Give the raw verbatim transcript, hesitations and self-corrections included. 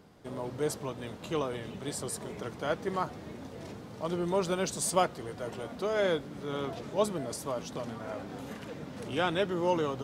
U besplodnim, kilavim briselskim traktatima, onda bi možda nešto shvatili. Dakle, to je ozbiljna stvar što oni najavljuju. Ja ne bih volio da